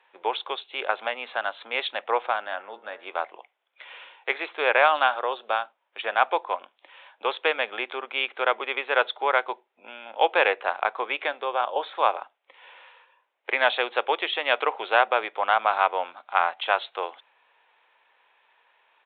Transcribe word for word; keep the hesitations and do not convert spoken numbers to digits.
k božskosti a zmení sa na smiešne, profánne a nudné divadlo. Existuje reálna hrozba, že napokon dospieme k liturgii, ktorá bude vyzerať skôr ako mm, opereta, ako víkendová oslava, prinášajúca potešenia, trochu zábavy po námahavom a často